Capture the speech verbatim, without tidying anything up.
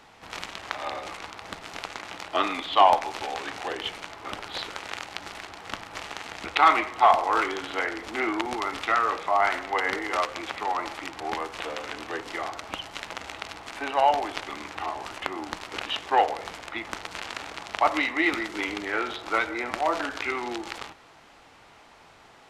uh, unsolvable equation, let us say. Atomic power is a new and terrifying way of destroying people at, uh, in great yards. There's always been power to uh, destroy people. What we really mean is that in order to